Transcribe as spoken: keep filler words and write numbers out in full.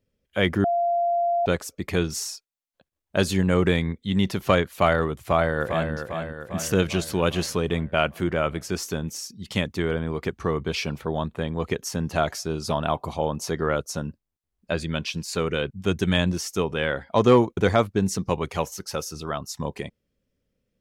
I agree with X because, as you're noting, you need to fight fire with fire. fire, and, fire and instead fire, of just fire, legislating fire, bad food out of existence, you can't do it. I mean, look at prohibition for one thing. Look at sin taxes on alcohol and cigarettes. And as you mentioned, soda, the demand is still there. Although there have been some public health successes around smoking.